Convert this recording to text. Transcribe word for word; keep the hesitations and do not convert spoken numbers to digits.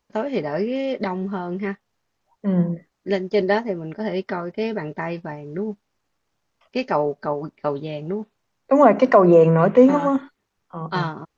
tối thì đỡ đông hơn ha. Ừ. Lên trên đó thì mình có thể coi cái bàn tay vàng đúng không? Cái cầu cầu cầu vàng đúng không? Đúng rồi, cái cầu vàng nổi tiếng đúng À, không? Ờ, ờ. à.